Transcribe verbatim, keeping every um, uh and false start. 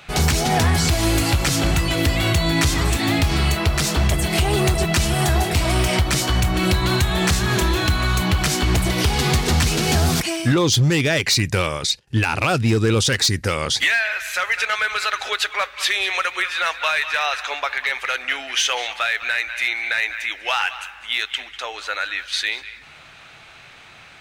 Los mega éxitos, la radio de los éxitos. Yes, original members of the Culture Club team with the original by Jazz come back again for the new Sound Vibe nineteen ninety. What? Year two thousand I live, see?